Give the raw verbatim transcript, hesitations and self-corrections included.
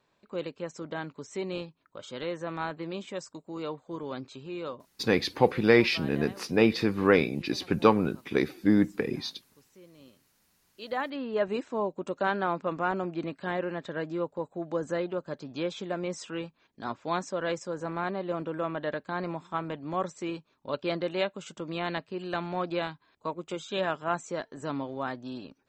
kuelekea Sudan Kusini kwa sherehe za maadhimisho ya sikukuu ya uhuru wa nchi hiyo. Snake's population in its native range is predominantly food-based. Idadi ya vifo kutokana na mapambano mjini Cairo inatarajiwa kuwa kubwa zaidi wakati jeshi la Misri na wafuasi wa rais wa zamani aliyeondolewa madarakani Mohamed Morsi wakiendelea kushutumiana kila mmoja kwa kuchochea ghasia za mauaji.